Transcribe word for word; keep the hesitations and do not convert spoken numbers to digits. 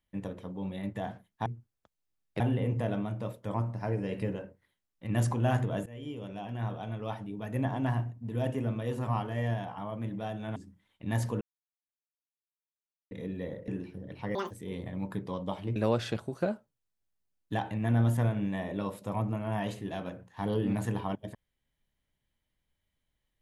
انت بتحبهم يعني. انت هل انت لما انت افترضت حاجه زي كده الناس كلها هتبقى زيي ولا انا هبقى انا لوحدي؟ وبعدين انا دلوقتي لما يظهر عليا عوامل بقى ان انا الناس كلها ال- ال- الحاجات ايه يعني، ممكن توضح لي؟ اللي هو الشيخوخة. لا، ان انا مثلا لو افترضنا ان انا هعيش للابد، هل الناس اللي حواليا